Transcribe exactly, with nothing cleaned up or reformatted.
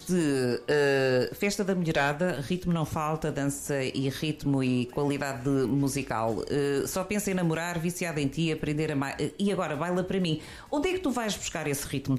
de uh, Festa da Mulherada, ritmo não falta, dança e ritmo e qualidade musical. Uh, só pensa em namorar, viciada em ti, aprender a mais. Uh, e agora, baila para mim. Onde é que tu vais buscar esse ritmo